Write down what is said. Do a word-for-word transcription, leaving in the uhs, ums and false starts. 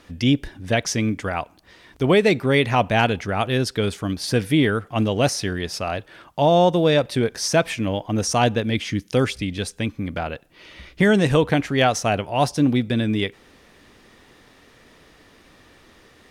Deep, vexing drought. The way they grade how bad a drought is goes from severe on the less serious side, all the way up to exceptional on the side that makes you thirsty just thinking about it. Here in the hill country outside of Austin, we've been in the